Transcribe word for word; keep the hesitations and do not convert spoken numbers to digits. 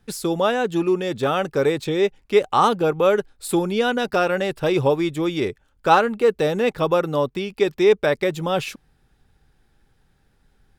સોમાયાજુલુને જાણ કરે છે કે આ ગરબડ સોનિયાના કારણે થઈ હોવી જોઈએ કારણ કે તેને ખબર નહોતી કે તે પેકેજમાં શું